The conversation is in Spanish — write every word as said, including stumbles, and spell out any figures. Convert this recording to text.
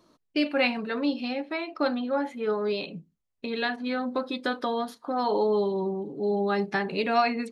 Sí, por ejemplo, mi jefe conmigo ha sido bien. Él ha sido un poquito tosco o, o altanero a veces